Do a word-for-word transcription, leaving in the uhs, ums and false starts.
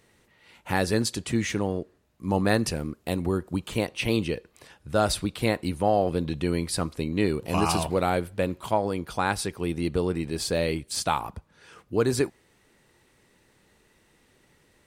has institutional momentum, and we're, we can't change it. Thus, we can't evolve into doing something new. And wow. This is what I've been calling classically the ability to say, stop. What is it?